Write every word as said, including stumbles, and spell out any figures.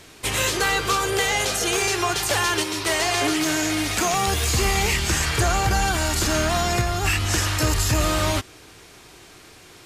날 보내지 못하는데 난 꽃이 떨어져요 또 저